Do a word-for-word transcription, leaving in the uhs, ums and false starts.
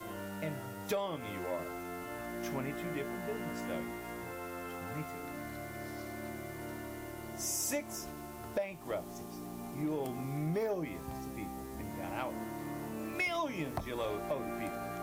And dumb you are. twenty-two different building studies. twenty-two. Six bankruptcies. You owe millions to people and you got out. Millions you owe to people.